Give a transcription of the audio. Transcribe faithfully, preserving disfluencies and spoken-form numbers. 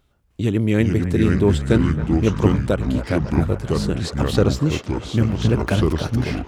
ییٚلہِ میٲنۍ بہترین دوستن مےٚ برٛونٛہہ ترقی کرنہٕ خٲطرٕ سٲنس افسرس نش مےٚ متعلق غلط کتھ کٔر۔